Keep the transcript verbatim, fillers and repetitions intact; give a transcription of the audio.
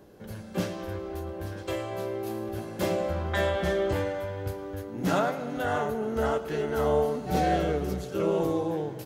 Knock, knock, knocking on heaven's door.